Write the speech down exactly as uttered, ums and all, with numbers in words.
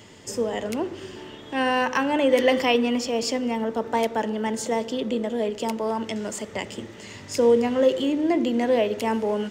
സുഖമായിരുന്നു. അങ്ങനെ ഇതെല്ലാം കഴിഞ്ഞതിന് ശേഷം ഞങ്ങൾ പപ്പായെ പറഞ്ഞ് മനസ്സിലാക്കി ഡിന്നർ കഴിക്കാൻ പോകാം എന്ന് സെറ്റാക്കി. സോ ഞങ്ങൾ ഇന്ന് ഡിന്നർ കഴിക്കാൻ പോകുന്നത്